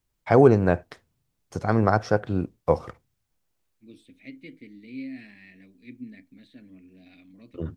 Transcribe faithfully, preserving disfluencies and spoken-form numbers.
حاول انك تتعامل معاه بشكل اخر. بص، في حتة اللي هي لو ابنك مثلا ولا مراتك